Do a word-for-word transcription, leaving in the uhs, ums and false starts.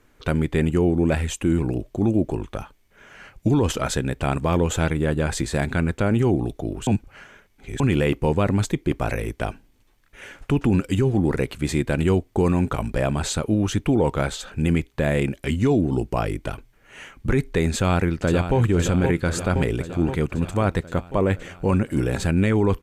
mutta miten joulu lähestyy luukku luukulta. Ulos asennetaan valosarja ja sisään kannetaan joulukuusi. Moni leipoo varmasti pipareita. Tutun joulurekvisiitan joukkoon on kampeamassa uusi tulokas, nimittäin joulupaita. Brittein saarilta ja Pohjois-Amerikasta meille kulkeutunut vaatekappale on yleensä neulottu